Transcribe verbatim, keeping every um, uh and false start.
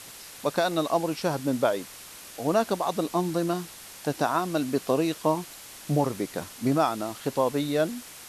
وكأن الأمر يشاهد من بعيد. وهناك بعض الأنظمة تتعامل بطريقة مربكة، بمعنى خطابيا